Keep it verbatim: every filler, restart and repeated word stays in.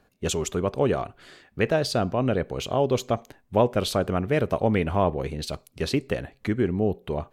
ja suistuivat ojaan. Vetäessään Banneria pois autosta, Walter sai tämän verta omiin haavoihinsa, ja siten kyvyn muuttua